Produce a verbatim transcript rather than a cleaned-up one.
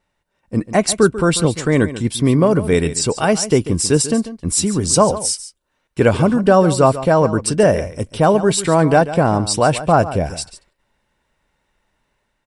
An expert personal trainer keeps me motivated so I stay consistent and see results. Get one hundred dollars off Caliber today at caliber strong dot com slash podcast.